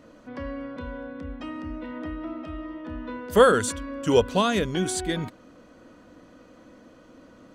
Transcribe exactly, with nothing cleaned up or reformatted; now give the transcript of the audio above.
First, to apply a new skin